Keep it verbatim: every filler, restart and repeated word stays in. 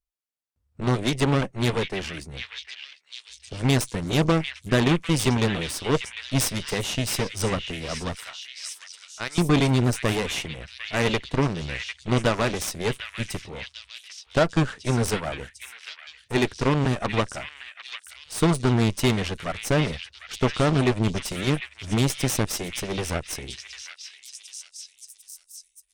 Но, видимо, не в этой жизни. Вместо неба далекий земляной свод и светящиеся золотые облака. Они были не настоящими, а электронными, но давали свет и тепло. Так их и называли. Электронные облака, созданные теми же творцами, что канули в небытие вместе со всей цивилизацией.